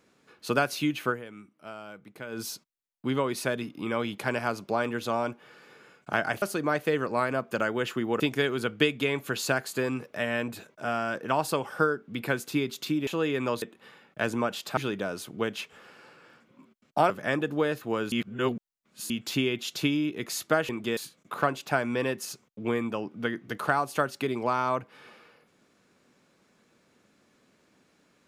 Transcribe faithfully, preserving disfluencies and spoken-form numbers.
So that's huge for him uh, because we've always said, you know, he kind of has blinders on. I, I honestly, my favorite lineup that I wish we would. I think that it was a big game for Sexton, and uh, it also hurt because T H T actually in those as much time usually does, which I've ended with was you know, T H T, especially get crunch time minutes when the, the the crowd starts getting loud.